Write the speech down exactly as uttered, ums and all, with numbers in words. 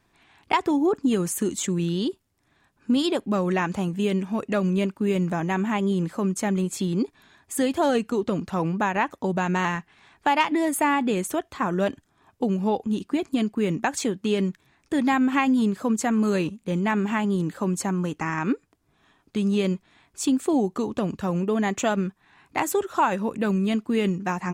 đã thu hút nhiều sự chú ý. Mỹ được bầu làm thành viên Hội đồng Nhân quyền vào năm hai nghìn không trăm lẻ chín dưới thời cựu Tổng thống Barack Obama và đã đưa ra đề xuất thảo luận ủng hộ nghị quyết nhân quyền Bắc Triều Tiên từ năm hai nghìn không trăm mười đến năm hai nghìn không trăm mười tám. Tuy nhiên, chính phủ cựu Tổng thống Donald Trump đã rút khỏi Hội đồng Nhân quyền vào tháng